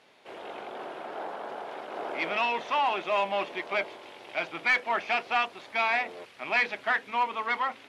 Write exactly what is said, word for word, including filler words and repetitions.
Even old Sol is almost eclipsed. As the vapor shuts out the sky and lays a curtain over the river,